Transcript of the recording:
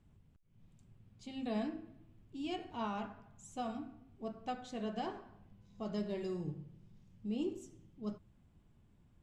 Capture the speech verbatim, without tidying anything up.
Children, here are some ಒತ್ತಕ್ಷರದ ಪದಗಳು. Means